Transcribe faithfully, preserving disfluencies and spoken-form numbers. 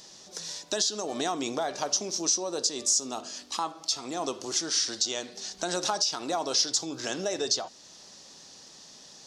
但是呢，我们要明白，他重复说的这一次呢，他强调的不是时间，但是他强调的是从人类的角度。